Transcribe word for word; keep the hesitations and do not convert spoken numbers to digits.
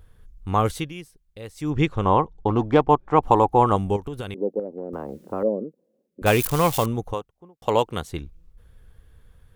Mercedes এছ.ইউ.ভি.খনৰ অনুজ্ঞাপত্ৰ ফলকৰ নম্বৰটো জানিব পৰা হোৱা নাই কাৰণ গাড়ীখনৰ সন্মুখত কোনো ফলক নাছিল।